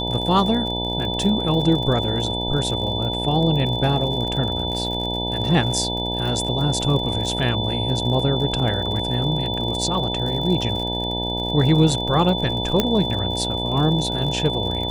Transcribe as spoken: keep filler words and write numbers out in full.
The father and two elder brothers of Percival had fallen in battle or tournaments, and hence, as the last hope of his family, his mother retired with him into a solitary region, where he was brought up in total ignorance of arms and chivalry.